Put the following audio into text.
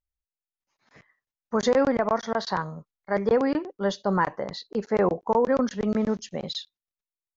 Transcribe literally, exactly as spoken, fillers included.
Poseu-hi llavors la sang, ratlleu-hi les tomates i feu coure uns vint minuts més.